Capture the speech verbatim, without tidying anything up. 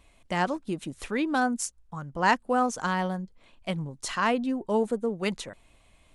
That'll give you three months on Blackwell's Island and will tide you over the winter.